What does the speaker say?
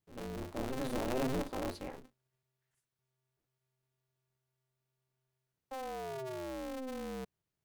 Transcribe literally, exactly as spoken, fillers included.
المكونات الصغيرة دي وخلاص يعني.